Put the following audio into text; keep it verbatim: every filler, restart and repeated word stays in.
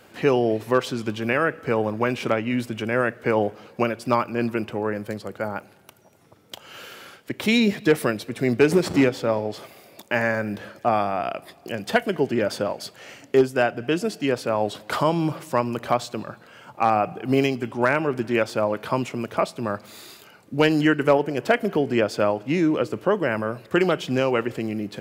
pill versus the generic pill, and when should I use the generic pill when it's not in inventory and things like that. The key difference between business D S Ls and, uh, and technical D S Ls is that the business D S Ls come from the customer, uh, meaning the grammar of the D S L, it comes from the customer. When you're developing a technical D S L, you, as the programmer, pretty much know everything you need to